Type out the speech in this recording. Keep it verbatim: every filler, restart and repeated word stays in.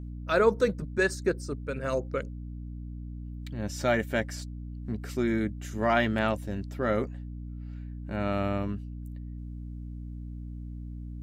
I don't think the biscuits have been helping. Uh, side effects include dry mouth and throat. Um,